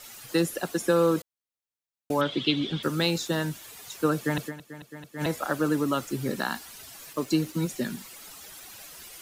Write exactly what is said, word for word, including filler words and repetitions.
this episode, or if it gave you information, you feel like you're in a, you're in a, you're in a, you're in a, I really would love to hear that. Hope to hear from you soon.